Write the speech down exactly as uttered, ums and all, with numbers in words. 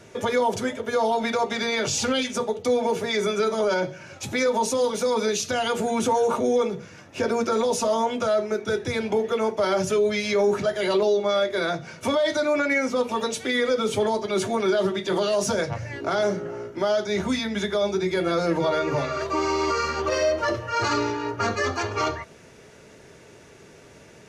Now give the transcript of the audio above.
Van jaar of twee keer per jaar gaan we daar bij de heer Schweiz op Oktoberfeest en zitten er speelverzorgers zoals een sterrenvoer zo gewoon. Je doet een losse hand uh, met de teenboeken op, uh, zo wie ook lekker gaan lol maken. Uh. Voor weten nu nog niet eens wat we gaan spelen, dus we laten ons gewoon eens even een beetje verrassen. Uh. Maar die goede muzikanten die kennen overal invallen.